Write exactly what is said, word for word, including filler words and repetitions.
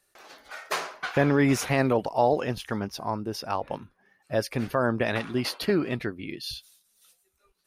Fenriz handled all instruments on this album, as confirmed in at least two interviews.